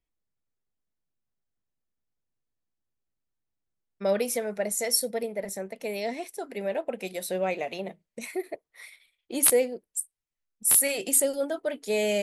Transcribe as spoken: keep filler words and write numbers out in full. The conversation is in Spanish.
Mauricio, me parece súper interesante que digas esto, primero porque yo soy bailarina. Y seg- sí, y segundo porque